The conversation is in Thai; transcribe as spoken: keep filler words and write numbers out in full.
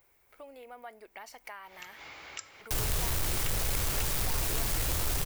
พรุ่งนี้มันวันหยุดราชการนะรู้ยัง